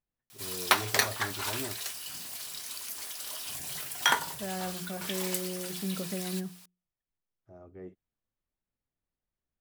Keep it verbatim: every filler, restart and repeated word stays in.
Eh, no sé, hace muchos años. Era a lo mejor hace cinco o seis años. Ah, ok.